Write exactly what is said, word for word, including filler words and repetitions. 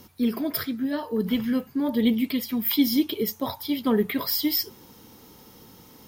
Il contribua au développement de l'éducation physique et sportive dans le cursus.